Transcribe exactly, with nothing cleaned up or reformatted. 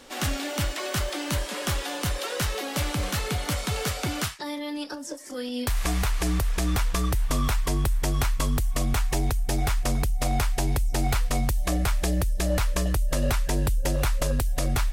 I don't need answer for you.